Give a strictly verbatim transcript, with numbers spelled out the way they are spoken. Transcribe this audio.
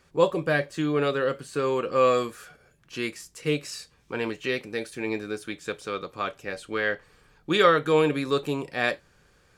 Welcome back to another episode of Jake's Takes. My name is Jake, and thanks for tuning into this week's episode of the podcast, where we are going to be looking at